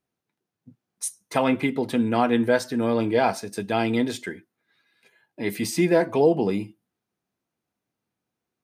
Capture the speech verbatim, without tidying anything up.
telling people to not invest in oil and gas. It's a dying industry. If you see that globally,